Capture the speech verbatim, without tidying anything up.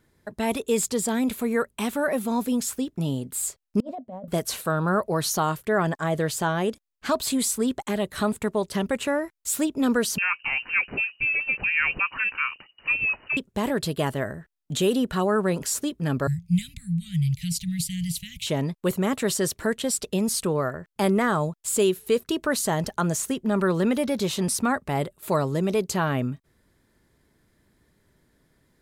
Our bed is designed for your ever-evolving sleep needs. Need a bed that's firmer or softer on either side? Helps you sleep at a comfortable temperature? Sleep Number sleep better together. J D Power ranks Sleep Number number one in customer satisfaction with mattresses purchased in-store. And now, save fifty percent on the Sleep Number Limited Edition Smart Bed for a limited time.